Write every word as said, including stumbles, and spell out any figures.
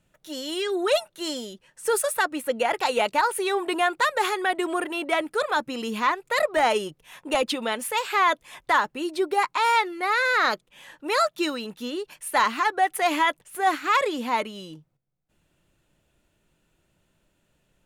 Winky, Winky, susu sapi segar kaya kalsium dengan tambahan madu murni dan kurma pilihan terbaik. Gak cuman sehat, tapi juga enak. Milky Winky, sahabat sehat sehari-hari.